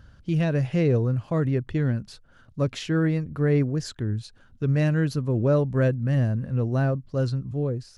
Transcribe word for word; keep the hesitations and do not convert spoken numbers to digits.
He had a hale and hearty appearance, luxuriant grey whiskers, the manners of a well-bred man, and a loud, pleasant voice.